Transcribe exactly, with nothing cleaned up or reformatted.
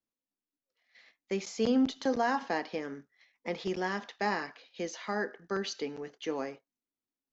They seemed to laugh at him, and he laughed back, his heart bursting with joy.